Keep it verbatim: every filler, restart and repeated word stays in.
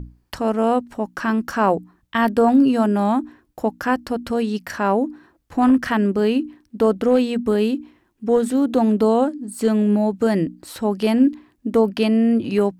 थरफखाङखाव आदं यन खखाथथयिखाव फनखानबै दद्रयिबै बजुदंद जोंमबोन सगेन दगेनयफ।